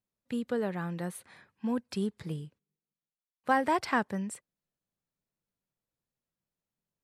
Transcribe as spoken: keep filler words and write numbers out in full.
people around us more deeply. While that happens,